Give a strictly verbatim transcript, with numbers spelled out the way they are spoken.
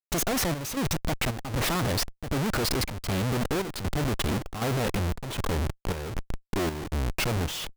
It is also the same depiction of the fathers that the Eucharist is contained in all its integrity, either in the pontifical word or in Trinus.